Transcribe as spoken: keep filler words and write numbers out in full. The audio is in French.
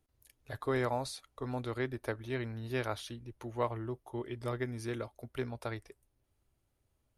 La cohérence commanderait d'établir une hiérarchie des pouvoirs locaux et d'organiser leur complémentarité.